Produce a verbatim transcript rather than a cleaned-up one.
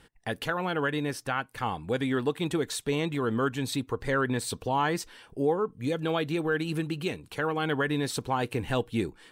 at carolina readiness dot com. Whether you're looking to expand your emergency preparedness supplies or you have no idea where to even begin, Carolina Readiness Supply can help you.